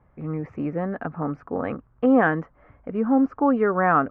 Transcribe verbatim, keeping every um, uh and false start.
your new season of homeschooling. And if you homeschool year-round,